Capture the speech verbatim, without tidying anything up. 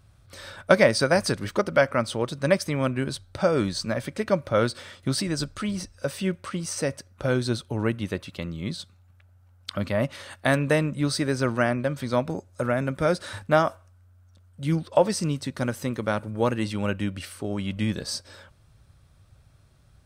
Okay, so that's it. We've got the background sorted. The next thing we want to do is pose. Now, if you click on pose, you'll see there's a pre a few preset poses already that you can use. Okay, and then you'll see there's a random, for example, a random pose. Now, you obviously need to kind of think about what it is you want to do before you do this.